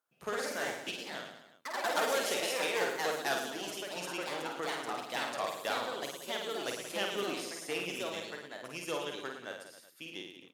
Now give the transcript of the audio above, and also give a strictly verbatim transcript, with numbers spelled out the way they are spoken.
person I am. I wouldn't say scared, but at least he's the only person talking down, talk down. Like you can't really, like you can't really say anything when he's the only person that's defeated you.